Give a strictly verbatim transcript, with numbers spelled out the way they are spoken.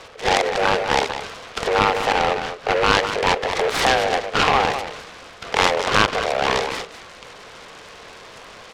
nine-one-one, and also remarks about the conservative court and property rights.